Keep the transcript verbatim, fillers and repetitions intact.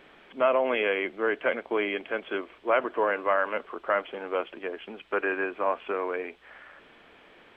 not only a very technically intensive laboratory environment for crime scene investigations, but it is also a